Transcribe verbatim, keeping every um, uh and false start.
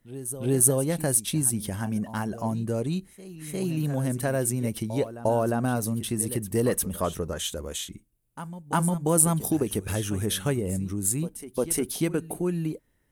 رضایت از چیزی که همین الان داری خیلی مهمتر از اینه که یه عالمه از اون چیزی که دلت میخواد رو داشته باشی. اما بازم خوبه که پژوهش‌های امروزی با تکیه به کلی